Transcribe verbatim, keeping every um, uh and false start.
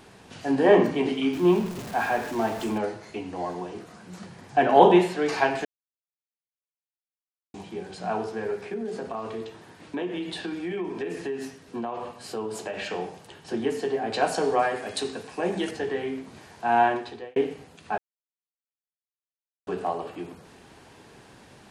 And then in the evening, I had my dinner in Norway. And all these three countries here, so I was very curious about it. Maybe to you, this is not so special. So yesterday, I just arrived. I took the plane yesterday, and today, I'm with all of you.